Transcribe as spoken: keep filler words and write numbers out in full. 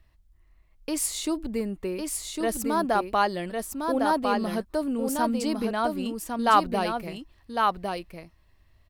ਇਸ ਸ਼ੁਭ ਦਿਨ ਤੇ ਰਸਮਾਂ ਦਾ ਪਾਲਣ ਉਨ੍ਹਾਂ ਦੇ ਮਹੱਤਵ ਨੂੰ ਸਮਝੇ ਬਿਨਾਂ ਵੀ ਲਾਭਦਾਇਕ ਹੈ।